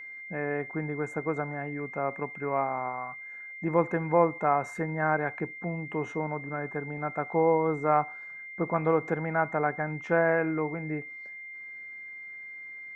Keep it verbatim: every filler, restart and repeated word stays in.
e quindi questa cosa mi aiuta proprio a di volta in volta a segnare a che punto sono di una determinata cosa, poi quando l'ho terminata la cancello, quindi